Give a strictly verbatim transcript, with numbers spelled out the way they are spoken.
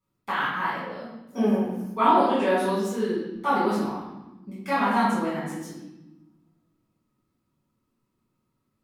大爱了。然后我就觉得说，就是到底为什么？你干嘛这样子为难自己？